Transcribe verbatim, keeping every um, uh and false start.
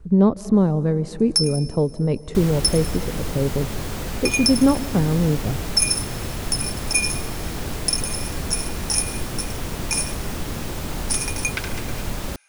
did not smile very sweetly when told to make two more places at the table, but she did not frown either.